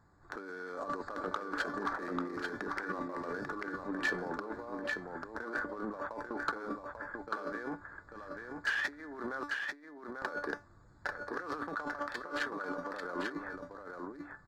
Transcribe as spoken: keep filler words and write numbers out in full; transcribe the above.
adoptată ca președintei din prezentul Parlamentului în Republicii Moldova, trebuie să vorbim la faptul că îl avem, îl avem și urmează și urmează. Vreau să spun că am participat și eu la elaborarea lui, elaborarea lui.